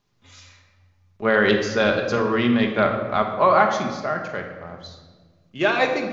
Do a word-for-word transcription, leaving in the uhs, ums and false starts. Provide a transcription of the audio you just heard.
where it's a, it's a remake that. Uh, oh, actually, Star Trek, perhaps. Yeah, I think